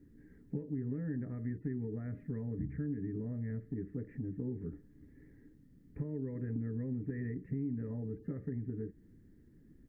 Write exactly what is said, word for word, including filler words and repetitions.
What we learned, obviously, will last for all of eternity, long after the affliction is over. Paul wrote in Romans eight eighteen that all the sufferings that